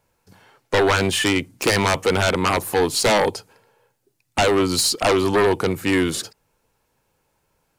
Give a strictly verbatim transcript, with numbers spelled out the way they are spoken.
But when she came up and had a mouthful of salt, I was I was a little confused.